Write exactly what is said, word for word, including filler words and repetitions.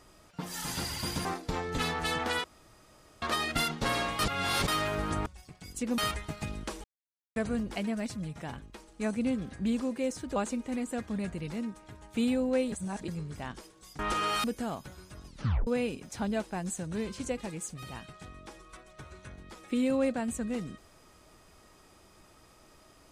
지금 여러분 안녕하십니까? 여기는 미국의 수도 워싱턴에서 보내드리는 브이오에이 음악입니다. 부터 브이오에이 저녁 방송을 시작하겠습니다. 브이오에이 방송은